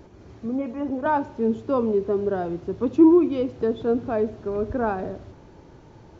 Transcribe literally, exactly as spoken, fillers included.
Мне безнравствен, что мне там нравится? Почему есть от Шанхайского края?